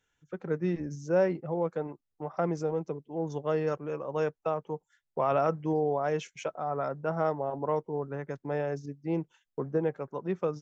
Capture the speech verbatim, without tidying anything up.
الفكرة دي ازاي هو كان محامي زي ما انت بتقول صغير للقضية بتاعته وعلى قده وعايش في شقة على قدها مع مراته اللي هي كانت مي عز الدين، والدنيا كانت لطيفة.